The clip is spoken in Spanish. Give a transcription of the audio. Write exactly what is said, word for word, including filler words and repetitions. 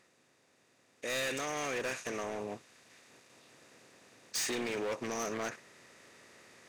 Eh, no, verás que no. Sí, mi voz no, no es